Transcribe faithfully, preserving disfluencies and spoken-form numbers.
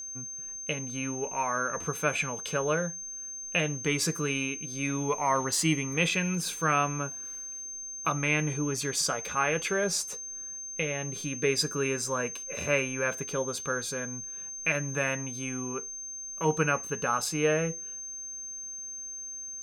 and you are a professional killer, and basically you are receiving missions from a man who is your psychiatrist, and he basically is like, hey, you have to kill this person, and then you open up the dossier.